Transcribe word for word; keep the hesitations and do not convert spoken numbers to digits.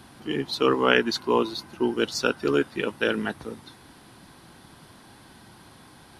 Wave survey discloses true versatility of their method.